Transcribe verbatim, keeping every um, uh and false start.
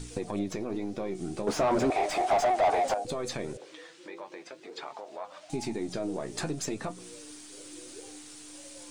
尼泊爾整個應對唔到三個星期前發生大地震災情。美國地質調查局話，呢次地震為七點四級。